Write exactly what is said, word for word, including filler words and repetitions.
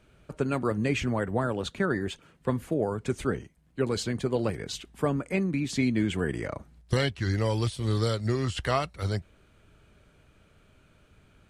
the number of nationwide wireless carriers from four to three. You're listening to the latest from N B C News Radio. Thank you. You know, listen to that news, Scott. I think